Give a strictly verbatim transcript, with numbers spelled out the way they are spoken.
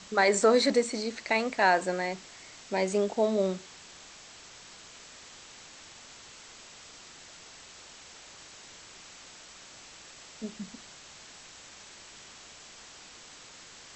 Mas hoje eu decidi ficar em casa, né? Mais incomum.